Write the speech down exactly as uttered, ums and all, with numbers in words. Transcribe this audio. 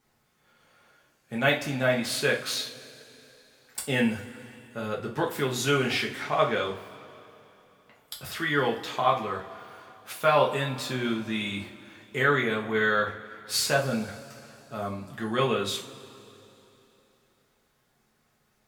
In nineteen ninety-six, in uh, the Brookfield Zoo in Chicago, a three-year-old toddler fell into the area where seven um, gorillas